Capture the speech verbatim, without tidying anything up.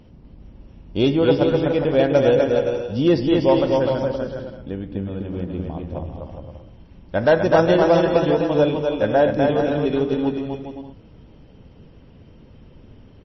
ഏജുകളുടെ certificate വേണ്ടത് G S T compensation ലഭിക്കുന്നതിന് വേണ്ടി മാത്രമാണ്. രണ്ടായിരത്തി പതിനേഴ് പതിനെട്ട് ജൂൺ മുതൽ രണ്ടായിരത്തി ഇരുപത്തിരണ്ട് ഇരുപത്തി മൂന്ന്